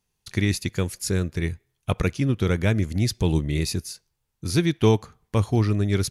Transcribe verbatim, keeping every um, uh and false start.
с крестиком в центре, опрокинутый рогами вниз полумесяц, завиток, похожий на нераспределенный